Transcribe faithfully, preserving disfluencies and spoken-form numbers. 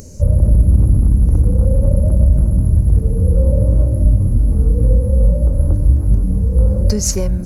Deuxième